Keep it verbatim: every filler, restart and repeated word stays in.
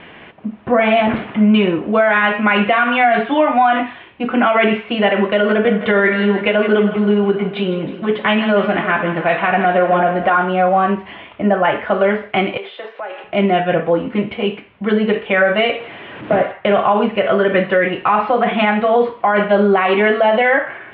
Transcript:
brand new. Whereas my Damier Azur one, you can already see that it will get a little bit dirty, it will get a little blue with the jeans, which I knew that was going to happen because I've had another one of the Damier ones in the light colors, and it's just like inevitable. You can take really good care of it, but it'll always get a little bit dirty. Also, the handles are the lighter leather,